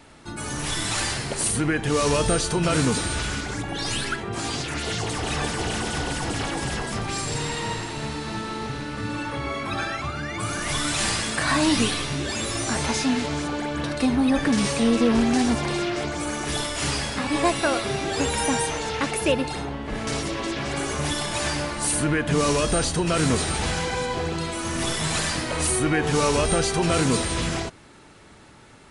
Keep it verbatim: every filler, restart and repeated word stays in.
全ては私となるのだ。カイリ、私にとてもよく似ている女の子。ありがとう、レクサス、アクセル。全ては私となるのだ。全ては私となるのだ。